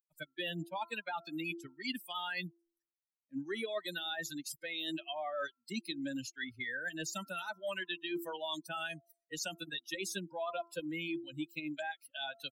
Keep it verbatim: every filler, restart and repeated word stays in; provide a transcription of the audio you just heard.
have been talking about the need to redefine and reorganize and expand our deacon ministry here. And it's something I've wanted to do for a long time. It's something that Jason brought up to me when he came back uh, to